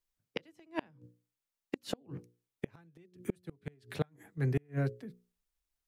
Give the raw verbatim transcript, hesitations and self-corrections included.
Ja, det tænker jeg. Lidt sol. Det har en lidt østeuropæisk klang, men det er... Det